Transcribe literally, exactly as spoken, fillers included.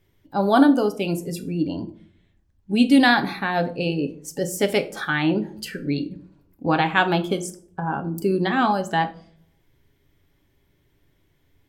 And one of those things is reading. We do not have a specific time to read. What I have my kids um, do now is that